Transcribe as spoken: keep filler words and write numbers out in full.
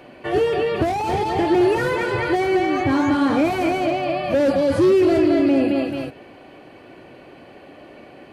जीवन में